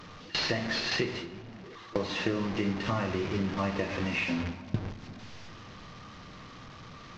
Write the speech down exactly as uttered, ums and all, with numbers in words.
Sex City was filmed entirely in high definition.